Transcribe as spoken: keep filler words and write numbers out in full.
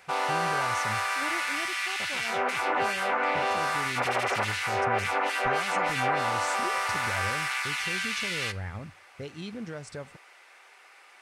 Blossom. What are, what is that for? That's how Beauty and Blossom just felt tonight. Blossom and Moon were sweet together. They chased each other around. They even dressed up